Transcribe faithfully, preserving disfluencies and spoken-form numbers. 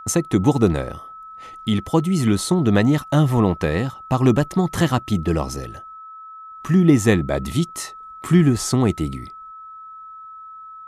Insectes bourdonneurs. Ils produisent le son de manière involontaire par le battement très rapide de leurs ailes. Plus les ailes battent vite, plus le son est aigu.